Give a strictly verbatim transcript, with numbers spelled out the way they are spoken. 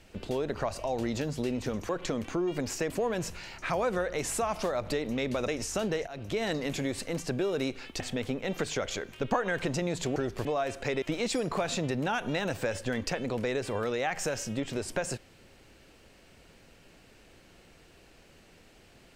Deployed across all regions, leading to work to improve and save performance. However, a software update made by the late Sunday again introduced instability to making infrastructure. The partner continues to improve stabilized payday. The issue in question did not manifest during technical betas or early access due to the specific